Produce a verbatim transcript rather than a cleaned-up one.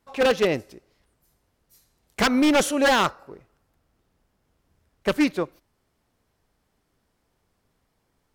occhio la gente, cammina sulle acque, capito?